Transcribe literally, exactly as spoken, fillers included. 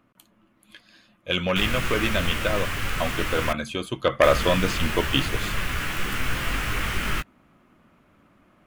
El molino fue dinamitado, aunque permaneció su caparazón de cinco pisos.